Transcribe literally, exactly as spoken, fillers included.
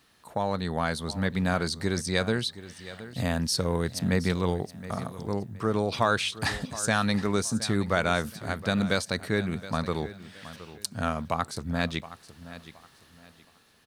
quality-wise was maybe not as good as the others, and so it's maybe a little, uh, a little brittle, harsh sounding to listen to. But I've I've done the best I could with my little uh, box of magic.